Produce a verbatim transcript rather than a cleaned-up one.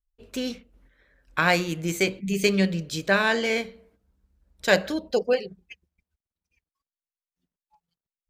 Hai dise- disegno digitale, cioè tutto quello.